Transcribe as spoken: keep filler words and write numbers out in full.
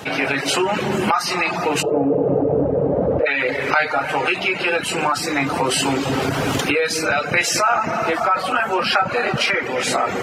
Եկեղեցու մասին ենք խոսում, հայ կաթողիկ եկեղեցու մասին ենք խոսում։ Ես տեսա եւ կարծում եմ, որ շատերը չէ, որ սա